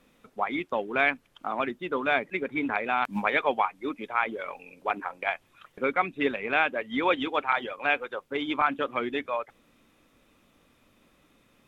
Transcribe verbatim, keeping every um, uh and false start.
軌道咧，啊，我哋知道咧呢個天體啦，唔係一個環繞住太陽運行嘅。佢今次嚟咧就繞一繞個太陽咧，佢就飛翻出去呢個。